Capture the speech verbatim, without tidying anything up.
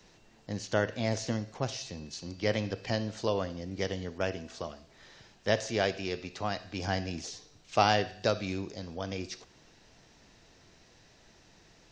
and start answering questions and getting the pen flowing and getting your writing flowing. That's the idea behind these five W and one H